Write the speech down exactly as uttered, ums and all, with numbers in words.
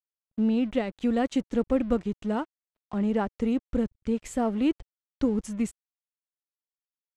मी Dracula चित्रपट बघितला आणि रात्री प्रत्येक सावलीत तोच दिसला.